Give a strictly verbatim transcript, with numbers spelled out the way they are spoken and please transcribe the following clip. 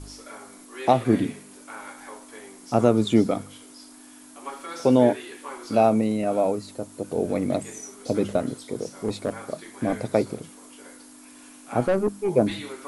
アフリ、麻布十番。このラーメン屋は美味しかったと思います。食べたんですけど、美味しかった。まあ高いけど。麻布十番